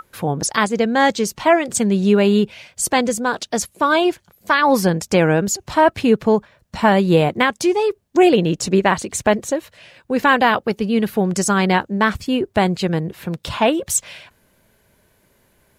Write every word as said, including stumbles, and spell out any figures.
Forms. As it emerges, parents in the U A E spend as much as five thousand dirhams per pupil per year. Now, do they really need to be that expensive? We found out with the uniform designer Matthew Benjamin from Capes.